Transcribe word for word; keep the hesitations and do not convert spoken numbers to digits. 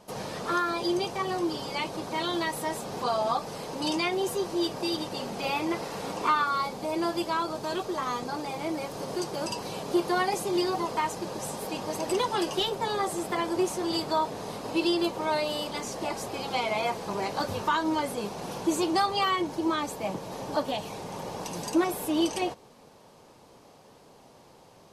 Ah, ini kalau Mira kita nasa sport, Mina ni si hiti hiti den ah den odigaw ko toro plano nene ne tu tu hito ale si ligo tatas ko stiko sa dina polikin tal nas strago di sul ligo vidini proi nas steps di vera ja come okay πάμε μαζί τη συγγνώμη αν κοιμάστε okay μα είπε